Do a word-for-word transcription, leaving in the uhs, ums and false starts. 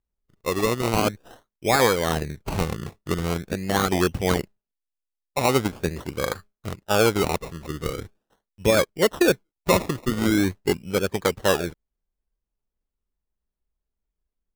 I don't know how wireline, um, and, and now to your point, all of these things are there. Um, all of the options are there. But what's the question for you that, that I think our partners